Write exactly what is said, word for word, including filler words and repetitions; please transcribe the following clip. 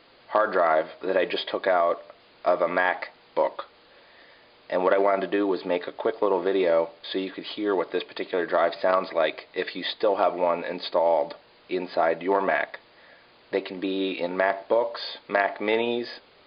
hard drive that I just took out of a MacBook. And what I wanted to do was make a quick little video so you could hear what this particular drive sounds like if you still have one installed inside your Mac. They can be in MacBooks, Mac Minis,